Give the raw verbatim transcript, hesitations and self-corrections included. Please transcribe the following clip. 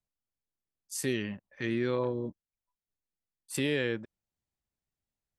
Sí, he ido, sí, de,